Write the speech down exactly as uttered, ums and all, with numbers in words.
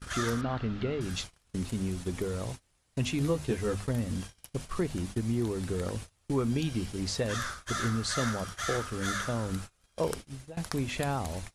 "You are not engaged," continued the girl, and she looked at her friend, a pretty, demure girl, who immediately said, but in a somewhat faltering tone, "Oh, that we shall."